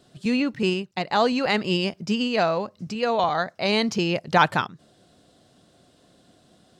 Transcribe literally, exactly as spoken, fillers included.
U U P at L U M E D E O D O R A N T dot com.